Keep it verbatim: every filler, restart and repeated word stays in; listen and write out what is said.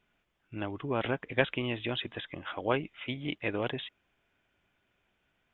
Nauruarrak hegazkinez joan zitezkeen Hawaii, Fiji edo Ares inguruetara.